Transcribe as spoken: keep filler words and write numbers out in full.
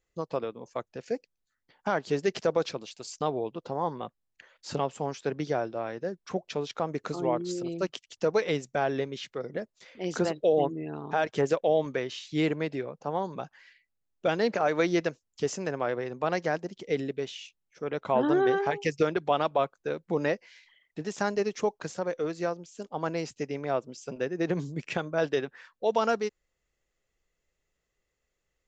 Not alıyordum ufak tefek. Herkes de kitaba çalıştı. Sınav oldu, tamam mı? Sınav sonuçları bir geldi Ayda. Çok çalışkan bir kız vardı sınıfta. Ay, Ki- Kitabı ezberlemiş böyle. Kız on, ezberlemiyor. herkese on beş, yirmi diyor, tamam mı? Ben dedim ki ayvayı yedim. Kesin dedim ayvayı yedim. Bana geldi dedi ki elli beş. Şöyle kaldım bir. Ha, Herkes döndü bana baktı. Bu ne? Dedi sen dedi çok kısa ve öz yazmışsın ama ne istediğimi yazmışsın dedi. Dedim mükemmel dedim. O bana bir